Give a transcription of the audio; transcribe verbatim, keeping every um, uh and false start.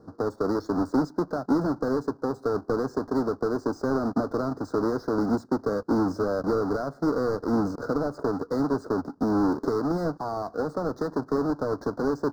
posto riješenih ispita i na pedeset posto od pedeset tri do pedeset sedam maturanti su riješili ispite iz geografije, iz hrvatskog, engleskog i kemije, a ostalo četiri predmeta od četrdeset